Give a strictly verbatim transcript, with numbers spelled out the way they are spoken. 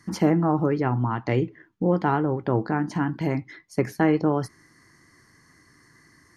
請我去油麻地窩打老道間餐廳食西多士